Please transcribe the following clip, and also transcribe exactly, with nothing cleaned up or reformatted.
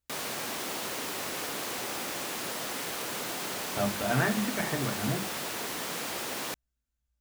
طب انا عندي فكره حلوه، انا ممكن